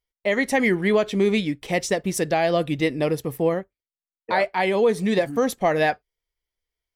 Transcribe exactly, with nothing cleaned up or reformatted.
every time you rewatch a movie, you catch that piece of dialogue you didn't notice before. Yeah. I, I always knew that first part of that,